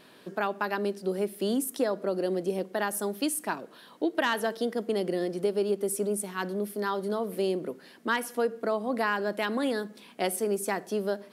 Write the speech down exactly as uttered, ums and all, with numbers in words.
para o pagamento do Refis, que é o Programa de Recuperação Fiscal. O prazo aqui em Campina Grande deveria ter sido encerrado no final de novembro, mas foi prorrogado até amanhã. Essa iniciativa